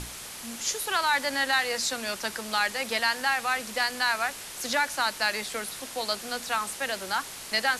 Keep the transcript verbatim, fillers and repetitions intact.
Şu sıralarda neler yaşanıyor takımlarda? Gelenler var, gidenler var. Sıcak saatler yaşıyoruz futbol adına, transfer adına. Neden